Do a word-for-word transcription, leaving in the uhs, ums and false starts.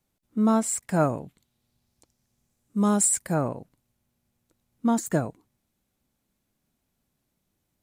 Moscow, Moscow, Moscow.